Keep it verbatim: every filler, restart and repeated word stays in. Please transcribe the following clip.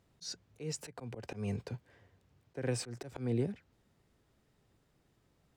este comportamiento. ¿Te resulta familiar?